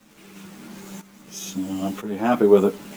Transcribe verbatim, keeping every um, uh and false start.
So I'm pretty happy with it.